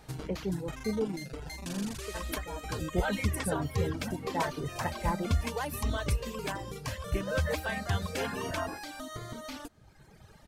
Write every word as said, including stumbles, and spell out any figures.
è che nello stile libero non è specificato in deposizioni pianificate e staccate.